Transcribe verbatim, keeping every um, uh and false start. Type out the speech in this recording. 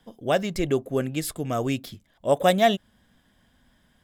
Wadhi tedo kuon gi skuma wiki. Ok wanyal